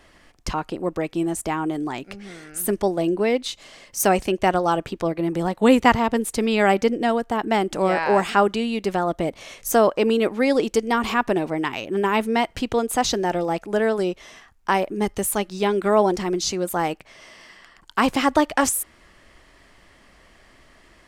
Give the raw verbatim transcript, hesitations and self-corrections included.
talking, we're breaking this down in like mm-hmm. simple language. So I think that a lot of people are going to be like, wait, that happens to me, or I didn't know what that meant, or yeah. or how do you develop it? So, I mean, it really it did not happen overnight. And I've met people in session that are like, literally, I met this like young girl one time and she was like, I've had like a